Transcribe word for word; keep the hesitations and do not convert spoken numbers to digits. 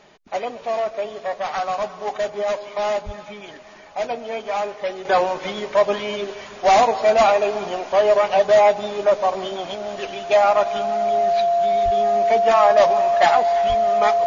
ألم تر كيف فعل ربك بأصحاب الفيل ألم يجعل كيدهم في تضليل وأرسل عليهم طيرا أبابيل ترميهم بحجارة من سجيل فجعلهم كعصف مأكول